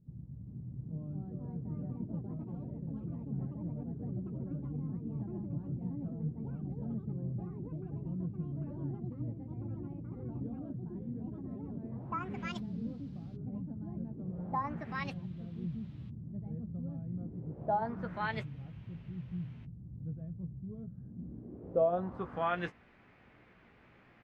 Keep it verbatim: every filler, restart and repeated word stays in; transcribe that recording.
Down zu fahren ist. Down zu fahren ist. Das einfach durch. Down zu fahren ist.